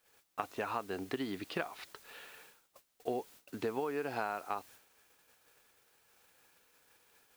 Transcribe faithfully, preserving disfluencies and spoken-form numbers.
att jag hade en drivkraft. Och det var ju det här att